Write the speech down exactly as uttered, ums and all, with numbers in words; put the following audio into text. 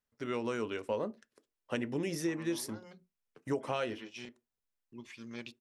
bir olay oluyor falan. Hani bunu izleyebilirsin. Yok hayır. Bu filmleri